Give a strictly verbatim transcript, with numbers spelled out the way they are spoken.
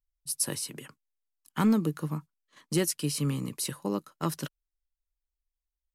о себе. Анна Быкова, детский и семейный психолог, автор